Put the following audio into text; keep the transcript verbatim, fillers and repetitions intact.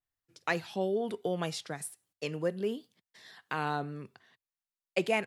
I hold all my stress inwardly. Um, again,